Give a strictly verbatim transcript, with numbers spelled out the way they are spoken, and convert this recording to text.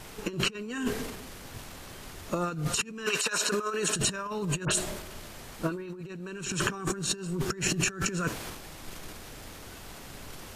in Kenya. Uh, too many testimonies to tell. Just, I mean, we did ministers' conferences with Christian churches. I